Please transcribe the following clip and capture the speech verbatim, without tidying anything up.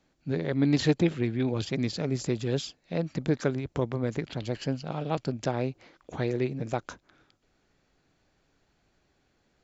The administrative review was in its early stages, and typically problematic transactions are allowed to die quietly in the dark.